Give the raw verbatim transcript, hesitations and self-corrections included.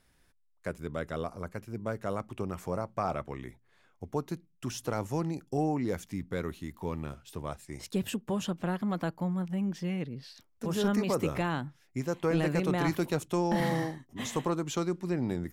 κάτι δεν πάει καλά, αλλά κάτι δεν πάει καλά που τον αφορά πάρα πολύ. Οπότε του στραβώνει όλη αυτή η υπέροχη εικόνα στο βαθύ. Σκέψου πόσα πράγματα ακόμα δεν ξέρεις. Δεν πόσα μυστικά. Είδα το έντεκα δηλαδή, το τρίτο αφ... και αυτό στο πρώτο επεισόδιο που δεν είναι